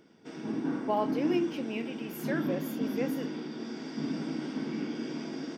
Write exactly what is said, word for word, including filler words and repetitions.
While doing community service, he visited